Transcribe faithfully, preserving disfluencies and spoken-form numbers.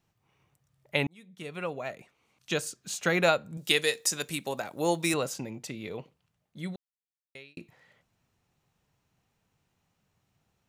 and you give it away. Just straight up give it to the people that will be listening to you. You will create